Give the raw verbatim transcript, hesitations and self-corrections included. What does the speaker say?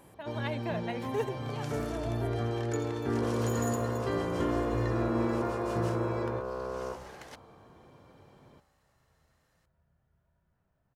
ทำไมเกิดอะไรขึ้นอยากรู้